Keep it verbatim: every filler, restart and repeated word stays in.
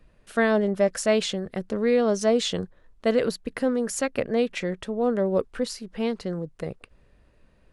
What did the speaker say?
frown in vexation at the realization that it was becoming second nature to wonder what Prissy Pantin would think.